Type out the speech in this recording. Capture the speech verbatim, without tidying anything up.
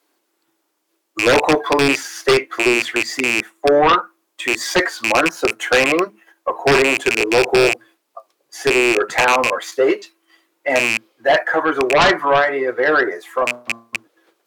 Local police, state police receive four to six months of training according to the local city or town or state, and that covers a wide variety of areas, from